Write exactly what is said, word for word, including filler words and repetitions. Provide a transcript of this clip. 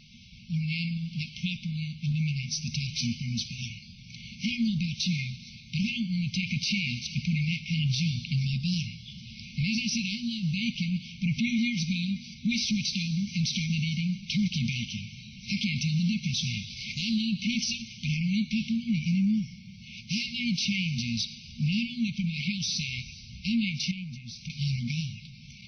A name that properly eliminates the toxin from his body. I don't know about you, but I don't want to take a chance of putting that kind of junk in my body. And as I said, I love bacon, but a few years ago, we switched over and started eating turkey bacon. I can't tell the difference now. I love pizza, but I don't eat pepperoni anymore. I made changes, not only for my health's sake, I made changes to honor God.